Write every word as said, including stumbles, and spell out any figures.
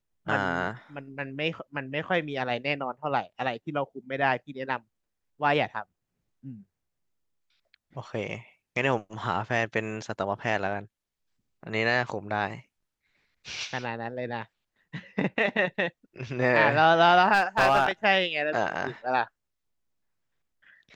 อ่มันามันมันไม่มันไม่ค่อยมีอะไรแน่นอนเท่าไหร่อะไรที่เราคุมไม่ได้พี่แนะนำว่าอย่าทำอืมโอเคงั้นเดี๋ยวผมหาแฟนเป็นสัตวแพทย์แล้วกันอันนี้น่าจะคุมได้ ขนาดนั้นเลยนะ เน อ่าแล้วอแล้วแล้วถ้าถ้าเพราะว่ามันไม่ใช่ไงแล้วอ่า ผู้หญิงก็ล่ะ